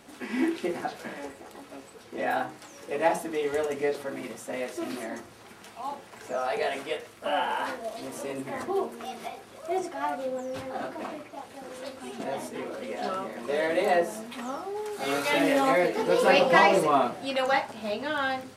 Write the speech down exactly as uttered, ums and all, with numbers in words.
yeah. yeah, it has to be really good for me to say it's in here. So I gotta get uh, this in here. There's gotta be one in there. Okay. Let's see what we got here. There it is. Oh, there it is. Looks like a pollywog. You know what? Hang on.